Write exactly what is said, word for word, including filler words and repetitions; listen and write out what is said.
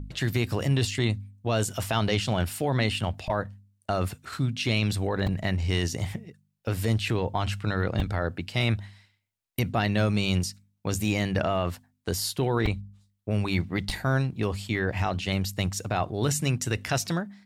electric vehicle industry was a foundational and formational part of who James Worden and his eventual entrepreneurial empire became. It by no means was the end of the story. When we return, you'll hear how James thinks about listening to the customer